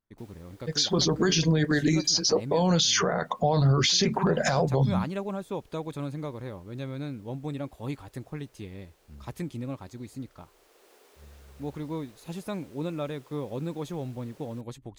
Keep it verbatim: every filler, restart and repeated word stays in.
This was originally released as a bonus track on her secret album. 작품이 아니라고는 할 수 없다고 저는 생각을 해요. 왜냐면은 원본이랑 거의 같은 퀄리티에 음. 같은 기능을 가지고 있으니까. 뭐 그리고 사실상 오늘날에 그 어느 것이 원본이고 어느 것이 복제